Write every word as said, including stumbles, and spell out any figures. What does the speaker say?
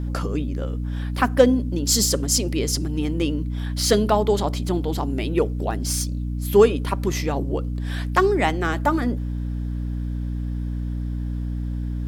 可以了，它跟你是什么性别、什么年龄、身高多少、体重多少没有关系，所以他不需要问。当然啦、啊，当然。